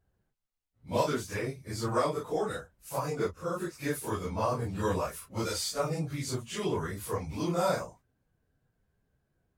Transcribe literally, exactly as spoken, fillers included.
Mother's Day is around the corner. Find the perfect gift for the mom in your life with a stunning piece of jewelry from Blue Nile.